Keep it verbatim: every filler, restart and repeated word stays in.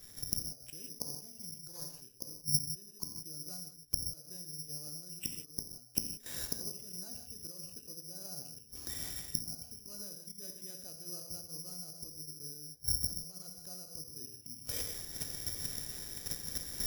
Jaka była planowana, pod, planowana skala podwyżki.